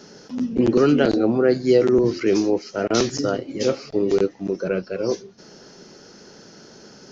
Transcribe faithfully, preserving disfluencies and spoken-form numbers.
Ingoro Ndangamurage ya Louvre mu Bufaransa yarafunguwe ku mugaragaro